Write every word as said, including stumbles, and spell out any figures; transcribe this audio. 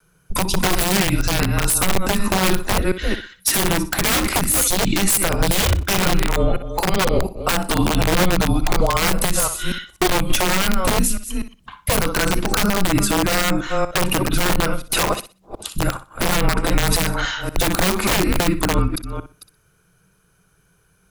poquito de, o sea, no son mejor terapeuta. O sea, yo creo que sí está bien, pero no como a todo el mundo, como antes, mucho antes, en otras épocas donde eso era cualquier persona, ya, ya, el amor de, o sea, yo creo que de pronto